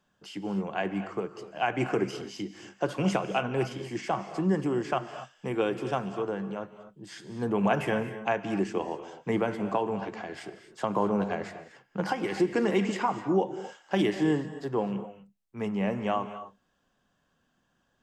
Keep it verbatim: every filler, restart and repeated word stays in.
提供那种艾比克艾比克的体系，他从小就按照那个体系上，真正就是上那个，就像你说的，你要那种完全 I B 的时候，那一般从高中才开始，上高中才开始，那他也是跟那 A P 差不多，他也是这种每年你要